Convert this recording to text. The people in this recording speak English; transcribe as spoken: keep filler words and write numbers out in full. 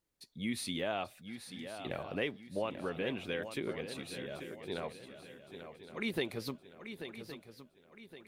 U C F, U C F, you know, and they U C F, want revenge there too against U C F. You know, you know, what do you think? Because what do you think? Because what do you think?